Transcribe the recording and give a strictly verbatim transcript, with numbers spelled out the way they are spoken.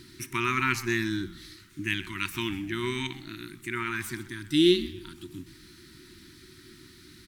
Palabras del, del corazón. Yo eh, quiero agradecerte a ti, a tu compañero,